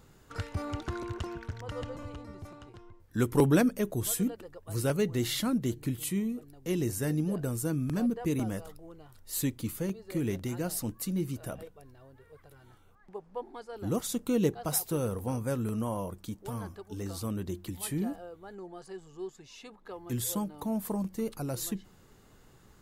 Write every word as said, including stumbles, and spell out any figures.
Le problème est qu'au sud, vous avez des champs de culture et les animaux dans un même périmètre, ce qui fait que les dégâts sont inévitables. Lorsque les pasteurs vont vers le nord quittant les zones de culture, ils sont confrontés à la submersion